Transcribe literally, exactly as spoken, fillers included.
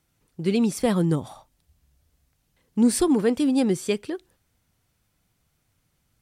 de l'hémisphère nord. Nous sommes au vingt et unième siècle